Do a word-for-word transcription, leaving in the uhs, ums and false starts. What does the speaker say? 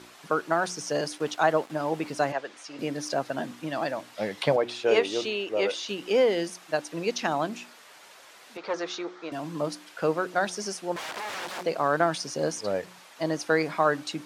overt narcissist, which I don't know because I haven't seen any of this stuff, and I'm, you know, I don't. I can't wait to show if you. If she, if it. she is, that's going to be a challenge, because if she, you know, most covert narcissists will, they are a narcissist, right? And it's very hard to